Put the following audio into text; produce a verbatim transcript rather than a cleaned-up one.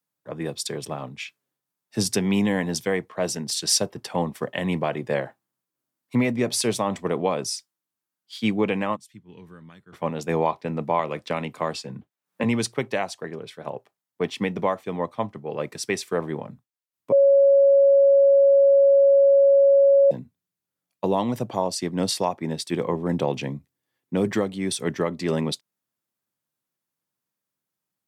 of the upstairs lounge. His demeanor and his very presence just set the tone for anybody there. He made the upstairs lounge what it was. He would announce people over a microphone as they walked in the bar like Johnny Carson, and he was quick to ask regulars for help, which made the bar feel more comfortable, like a space for everyone. But along with a policy of no sloppiness due to overindulging, no drug use or drug dealing was